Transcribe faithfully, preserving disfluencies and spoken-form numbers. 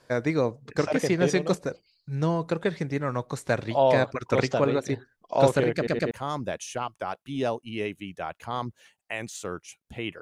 Digo, creo que sí nació en Costa Rica. No, creo que Argentina no, Costa Rica, oh, Puerto Costa Rico, Rica. algo así. Costa okay, Rica. Okay, okay. .com, that's shop dot pleav dot com and search Pater.